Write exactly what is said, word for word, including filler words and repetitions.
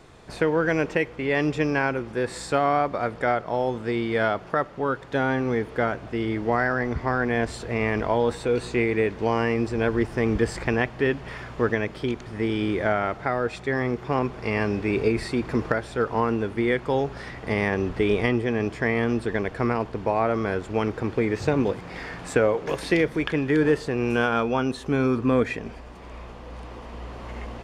So we're going to take the engine out of this Saab. I've got all the uh, prep work done. We've got the wiring harness and all associated lines and everything disconnected. We're going to keep the uh, power steering pump and the A C compressor on the vehicle, and the engine and trans are going to come out the bottom as one complete assembly. So we'll see if we can do this in uh, one smooth motion.